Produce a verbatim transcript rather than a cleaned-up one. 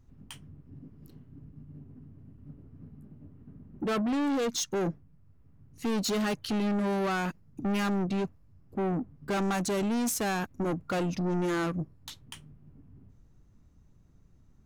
W H O fiji hakkilinowa nyamdiku ga majalisa mobgal duniyaru.